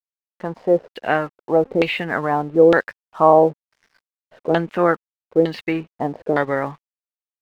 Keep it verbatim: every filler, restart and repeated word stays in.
consist of rotation around York, Hull, Scunthorpe, Grimsby, and Scarborough.